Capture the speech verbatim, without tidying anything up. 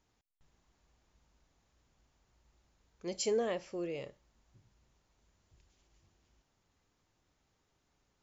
начиная фурия